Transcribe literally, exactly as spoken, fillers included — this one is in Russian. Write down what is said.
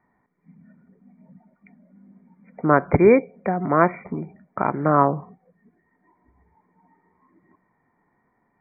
Смотреть домашний канал.